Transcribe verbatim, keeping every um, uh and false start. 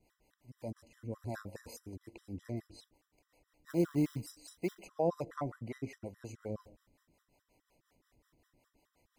then you will have this in the King James. It reads, "Speak to all the congregation of Israel,